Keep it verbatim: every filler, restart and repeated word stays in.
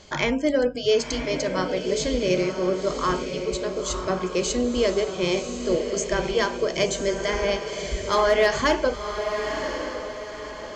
M Phil और P H D में जब आप एडमिशन ले रहे हो तो आपकी कुछ ना कुछ पब्लिकेशन भी अगर है तो उसका भी आपको एज मिलता है। और हर